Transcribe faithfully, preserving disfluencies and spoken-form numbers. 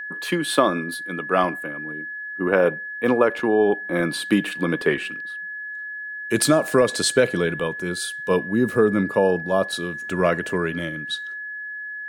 were two sons in the Brown family who had intellectual and speech limitations. It's not for us to speculate about this, but we've heard them called lots of derogatory names.